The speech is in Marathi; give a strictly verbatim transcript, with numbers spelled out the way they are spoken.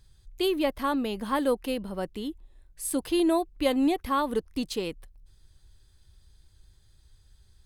ती व्यथा मेघालोके भवति सुखिनोऽप्यन्यथावृत्तिचेत।